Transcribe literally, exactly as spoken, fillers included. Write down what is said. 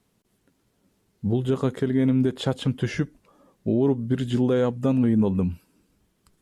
Бул жака келгенимде чачым түшүп, ооруп бир жылдай абдан кыйналдым.